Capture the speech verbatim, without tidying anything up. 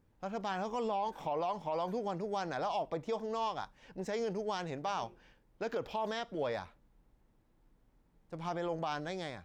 รัฐบาลเขาก็ร้องขอร้องขอร้องทุกวันทุกวันน่ะแล้วออกไปเที่ยวข้างนอกอ่ะมึงใช้เงินทุกวันเห็นเปล่าแล้วเกิดพ่อแม่ป่วยอ่ะจะพาไปโรงพยาบาลได้ไงอ่ะ